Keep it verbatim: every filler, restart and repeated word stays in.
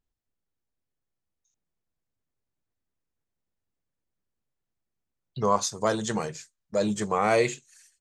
Nossa, vale demais. Vale demais.